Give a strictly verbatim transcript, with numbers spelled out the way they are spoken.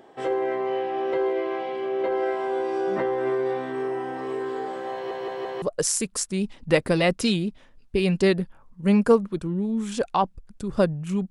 A sixty décolleté, painted, wrinkled with rouge up to her droop